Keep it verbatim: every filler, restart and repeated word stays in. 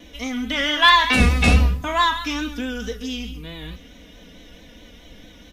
in daylight, rocking through the evening.